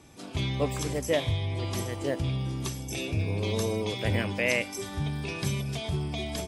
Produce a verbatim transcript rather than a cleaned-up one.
Oh, sini saja, sini saja. Oh, udah nyampe.